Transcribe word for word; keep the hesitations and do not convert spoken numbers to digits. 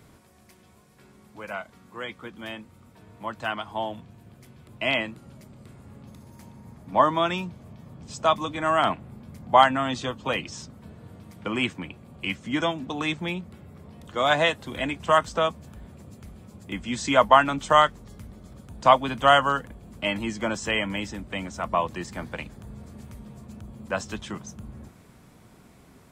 with a great equipment, more time at home, and more money. Stop looking around. Barnard is your place. Believe me. If you don't believe me, go ahead to any truck stop. If you see a Barnard truck, talk with the driver, and he's gonna say amazing things about this company. That's the truth.